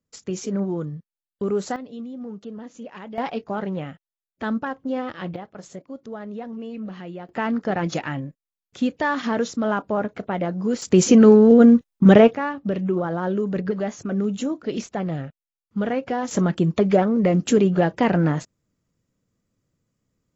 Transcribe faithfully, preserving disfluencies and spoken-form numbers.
Stisinwun. Urusan ini mungkin masih ada ekornya. Tampaknya ada persekutuan yang membahayakan kerajaan. Kita harus melapor kepada Gusti Sinuwun. Mereka berdua lalu bergegas menuju ke istana. Mereka semakin tegang dan curiga karena